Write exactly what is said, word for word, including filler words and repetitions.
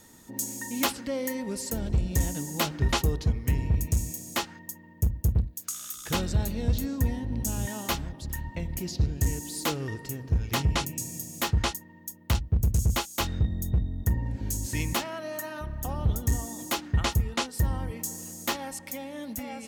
Yesterday was sunny and wonderful to me, 'cause I held you in my arms and kissed your lips so tenderly. See, now that I'm all alone, I'm feeling sorry as can be.